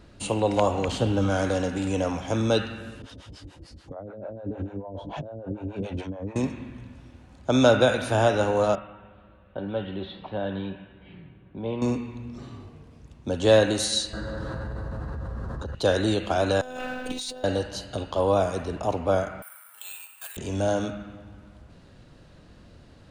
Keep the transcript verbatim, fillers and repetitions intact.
صلى الله وسلم على نبينا محمد وعلى آله وأصحابه أجمعين. أما بعد، فهذا هو المجلس الثاني من مجالس التعليق على رسالة القواعد الأربع للإمام